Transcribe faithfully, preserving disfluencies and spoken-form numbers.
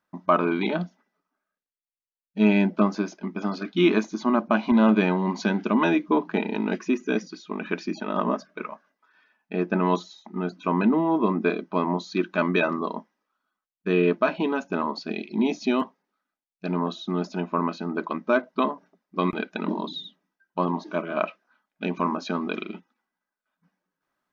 un par de días. Entonces empezamos aquí. Esta es una página de un centro médico que no existe. Esto es un ejercicio nada más, pero eh, tenemos nuestro menú donde podemos ir cambiando de páginas. Tenemos eh, inicio, tenemos nuestra información de contacto, donde tenemos podemos cargar la información del,